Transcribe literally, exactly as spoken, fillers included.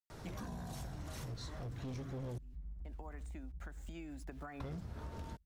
Un pied, je peux... In order to perfuse the brain. Hein?